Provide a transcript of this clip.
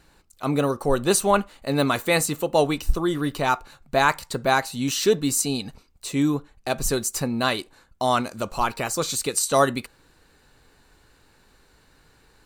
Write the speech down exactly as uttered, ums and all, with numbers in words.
I'm going to record this one and then my Fantasy Football Week three recap back to back. So you should be seeing two episodes tonight on the podcast. Let's just get started.